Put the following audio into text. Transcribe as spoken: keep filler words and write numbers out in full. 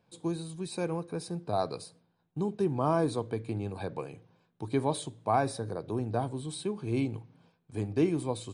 coisas vos serão acrescentadas. Não temais, ó pequenino rebanho, porque vosso Pai se agradou em dar-vos o seu reino. Vendei os vossos